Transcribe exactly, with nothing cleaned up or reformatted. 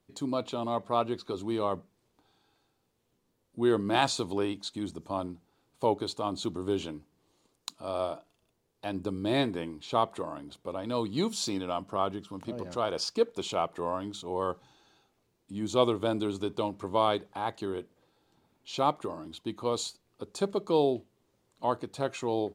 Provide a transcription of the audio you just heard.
too much on our projects because we are we are massively, excuse the pun, focused on supervision uh, and demanding shop drawings. But I know you've seen it on projects when people oh, yeah. try to skip the shop drawings or use other vendors that don't provide accurate shop drawings, because a typical architectural